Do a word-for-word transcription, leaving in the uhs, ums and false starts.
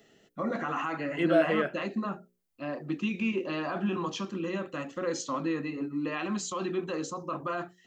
اقول لك على حاجه، ايه احنا بقى اللعيبه هي؟ بتاعتنا آه، بتيجي آه، قبل الماتشات اللي هي بتاعت فرق السعوديه دي، الاعلام السعودي بيبدا يصدر بقى